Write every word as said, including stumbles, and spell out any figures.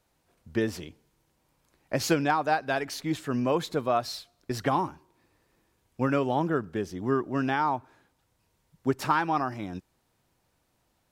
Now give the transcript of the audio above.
busy. And so now that, that excuse for most of us is gone. We're no longer busy. We're, we're now with time on our hands.